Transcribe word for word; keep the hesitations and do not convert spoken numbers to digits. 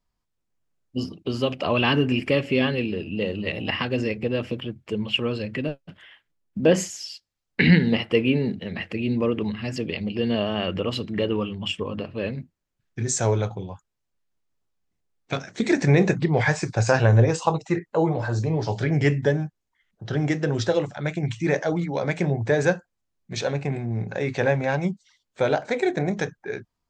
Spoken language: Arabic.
بز- بالظبط، او العدد الكافي يعني ل- ل- لحاجه زي كده، فكره مشروع زي كده. بس محتاجين محتاجين برضو محاسب يعمل لنا دراسه جدوى للمشروع ده، فاهم؟ كنت لسه هقول لك والله. ففكره ان انت تجيب محاسب فسهله، انا ليا اصحابي كتير قوي محاسبين وشاطرين جدا، شاطرين جدا واشتغلوا في اماكن كتيره قوي واماكن ممتازه، مش اماكن اي كلام يعني. فلا، فكره ان انت